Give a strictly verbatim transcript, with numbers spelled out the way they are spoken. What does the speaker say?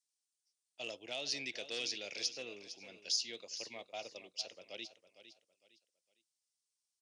Elaborar els indicadors i la resta de documentació que forma part de l'Observatori